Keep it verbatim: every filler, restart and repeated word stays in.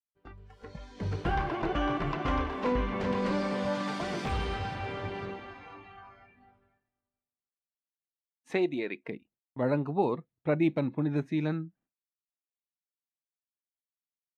செய்தி அறிக்கை வழங்குவோர் பிரதீபன் புனிதசீலன்.